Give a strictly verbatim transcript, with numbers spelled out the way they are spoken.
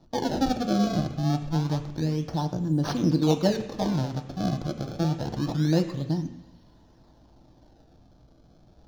Blackberry Club and the thing could be a great corner of a local event.